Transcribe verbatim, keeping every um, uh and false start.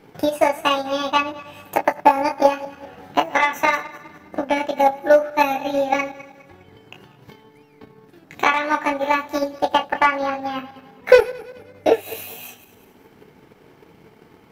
Ki selesainya kan cepet banget ya, kayak terasa udah tiga puluh hari kan. Sekarang mau ganti lagi tiket pertaniannya.